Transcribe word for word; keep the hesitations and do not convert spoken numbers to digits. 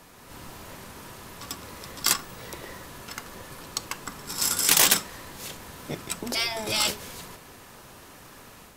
全然